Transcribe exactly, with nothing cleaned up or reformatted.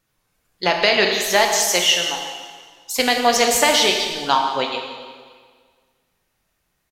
La belle Lisa dit sèchement: « C'est mademoiselle Saget qui nous l'a envoyé. »